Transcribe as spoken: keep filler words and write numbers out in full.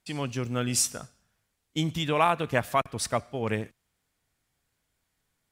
giornalista intitolato che ha fatto scalpore